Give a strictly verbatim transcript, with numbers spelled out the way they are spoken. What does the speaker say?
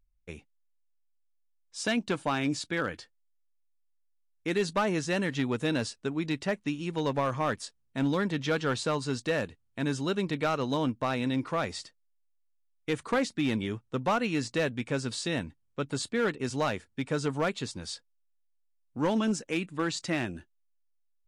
A. Sanctifying Spirit. It is by His energy within us that we detect the evil of our hearts, and learn to judge ourselves as dead, and as living to God alone by and in Christ. If Christ be in you, the body is dead because of sin, but the Spirit is life because of righteousness. Romans eight verse ten.